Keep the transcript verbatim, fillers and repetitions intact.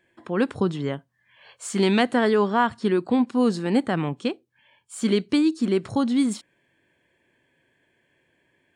pour le produire. Si les matériaux rares qui le composent venaient à manquer, si les pays qui les produisent